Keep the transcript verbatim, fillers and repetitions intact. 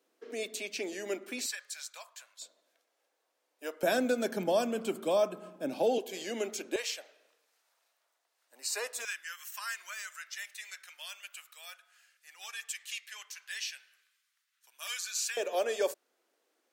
me teaching human precepts as doctrines. You abandon the commandment of God and hold to human tradition. And he said to them, you have a fine way of rejecting the commandment of God in order to keep your tradition. For Moses said, honor your